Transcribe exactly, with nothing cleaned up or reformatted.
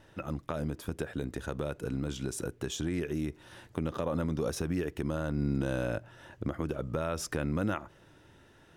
عن قائمة فتح لانتخابات المجلس التشريعي. كنا قرأنا منذ أسابيع كمان محمود عباس كان منع